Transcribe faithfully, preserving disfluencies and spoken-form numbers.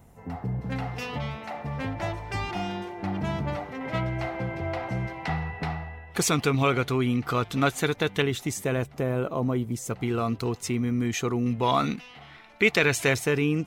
Köszöntöm hallgatóinkat nagy szeretettel és tisztelettel a mai Visszapillantó című műsorunkban. Péter Eszter szerint